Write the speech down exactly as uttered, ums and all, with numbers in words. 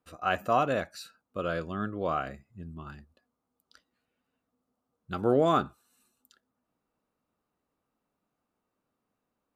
I thought X, but I learned Y in mind. Number one,